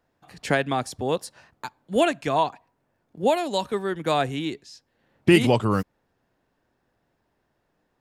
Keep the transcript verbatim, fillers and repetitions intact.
Trademark Sports. Uh, what a guy. What a locker room guy he is. Big he, locker room.